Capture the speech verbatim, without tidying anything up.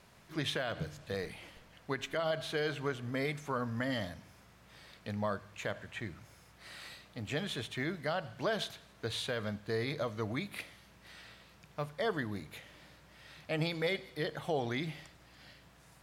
Sabbath day, which God says was made for man in Mark chapter two. In Genesis two, God blessed the seventh day of the week, of every week, and he made it holy